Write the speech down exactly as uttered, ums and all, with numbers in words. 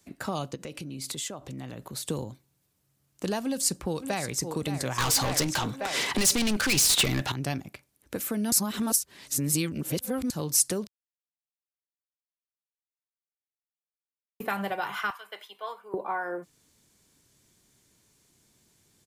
card that they can use to shop in their local store. The level of support varies according to a household's income, and it's been increased during the pandemic. But for Nas Hamas, households still. We found that about half of the people who are